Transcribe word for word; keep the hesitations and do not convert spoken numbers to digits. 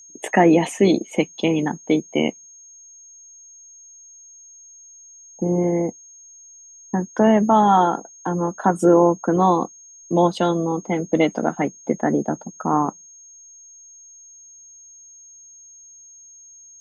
使いやすい設計になっていて、で、例えば、あの、数多くのモーションのテンプレートが入ってたりだとか、